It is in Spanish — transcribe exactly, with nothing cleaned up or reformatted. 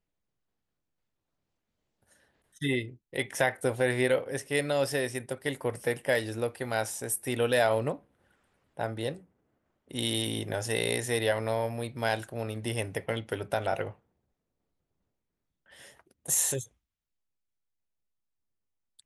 Sí, exacto, prefiero, es que no sé, siento que el corte del cabello es lo que más estilo le da a uno también. Y no sé, sería uno muy mal como un indigente con el pelo tan largo.